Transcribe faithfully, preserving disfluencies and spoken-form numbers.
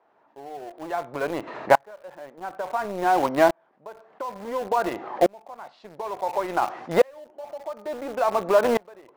Oh, we are glani. Gaka nyatafa nya wonya. But talk you body. Omoko na shibolo koko ina. Ye upoko debi bla glani body.